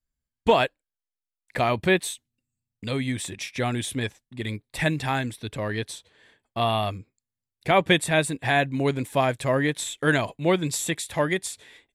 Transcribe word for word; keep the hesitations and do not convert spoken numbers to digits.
But Kyle Pitts, no usage. Jonnu Smith getting ten times the targets. Um, Kyle Pitts hasn't had more than five targets, or no, more than six targets